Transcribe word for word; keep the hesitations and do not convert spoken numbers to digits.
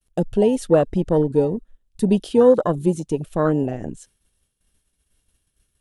a place where people go to be cured of visiting foreign lands.